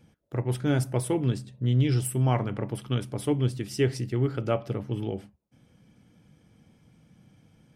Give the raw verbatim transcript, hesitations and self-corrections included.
Пропускная способность не ниже суммарной пропускной способности всех сетевых адаптеров узлов.